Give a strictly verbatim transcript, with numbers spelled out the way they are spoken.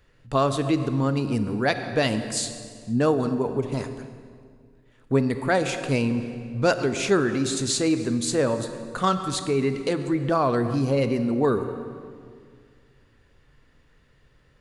Deposited the money in the wrecked banks, knowing what would happen. When the crash came, Butler's sureties, to save themselves, confiscated every dollar he had in the world.